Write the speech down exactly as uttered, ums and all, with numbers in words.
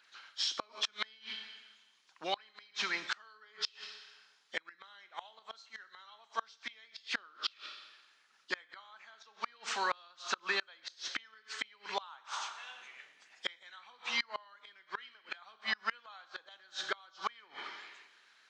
spoke to me, wanting me to encourage and remind all of us here at Mount Olive First P H Church that God has a will for us to live a spirit-filled life. And, and I hope you are in agreement with that. I hope you realize that that is God's will.